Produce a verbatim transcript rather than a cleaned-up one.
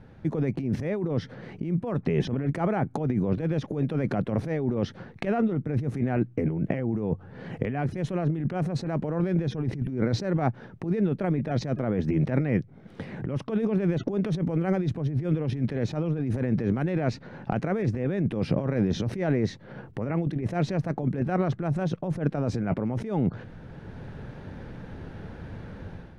de quince euros, importe sobre el que habrá códigos de descuento de catorce euros, quedando el precio final en un euro. El acceso a las mil plazas será por orden de solicitud y reserva, pudiendo tramitarse a través de Internet. Los códigos de descuento se pondrán a disposición de los interesados de diferentes maneras, a través de eventos o redes sociales. Podrán utilizarse hasta completar las plazas ofertadas en la promoción.